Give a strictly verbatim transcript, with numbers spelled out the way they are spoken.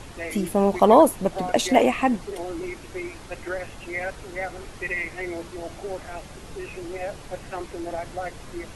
فخلاص ما بتبقاش لاقي حد.